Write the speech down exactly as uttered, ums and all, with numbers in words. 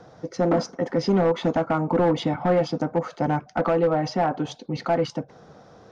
et sellest, et ka sinu ukse taga on Gruusia, hoia seda puhtana, aga oli vaja seadust, mis karistab